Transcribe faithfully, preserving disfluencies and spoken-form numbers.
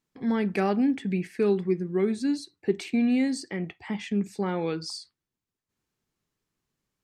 My garden to be filled with roses, petunias and passion flowers.